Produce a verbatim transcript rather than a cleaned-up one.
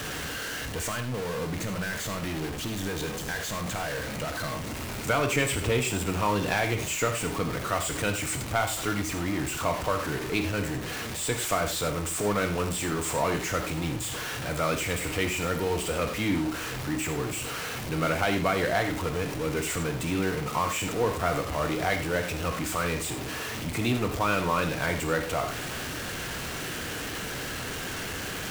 To find more or become an Axon dealer, please visit axon tire dot com. Valley Transportation has been hauling ag and construction equipment across the country for the past thirty-three years. Call Parker at eight hundred, six five seven, four nine one zero for all your trucking needs. At Valley Transportation, our goal is to help you reach yours. No matter how you buy your ag equipment, whether it's from a dealer, an auction, or a private party, AgDirect can help you finance it. You can even apply online to ag direct dot com.